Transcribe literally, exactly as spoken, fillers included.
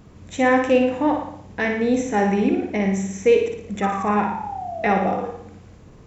Chia Keng Hock Aini Salim and Syed Jaafar Albar